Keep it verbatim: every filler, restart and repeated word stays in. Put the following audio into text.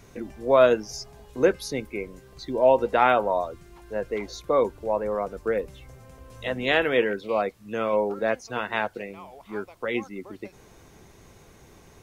was lip-syncing to all the dialogue that they spoke while they were on the bridge. And the animators were like, no, that's not happening. You're crazy if you think